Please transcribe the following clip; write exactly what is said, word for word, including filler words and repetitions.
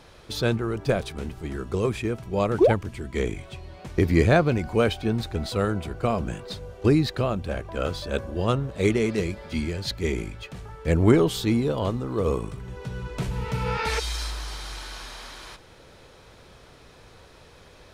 Sender attachment for your GlowShift water temperature gauge. If you have any questions, concerns, or comments, please contact us at one eight eight eight G S Gauge, and we'll see you on the road.